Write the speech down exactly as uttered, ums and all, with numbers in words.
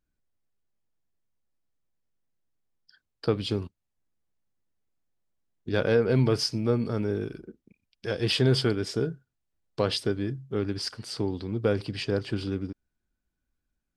Tabii canım. Ya en, en basitinden hani ya eşine söylese başta bir öyle bir sıkıntısı olduğunu belki bir şeyler çözülebilir.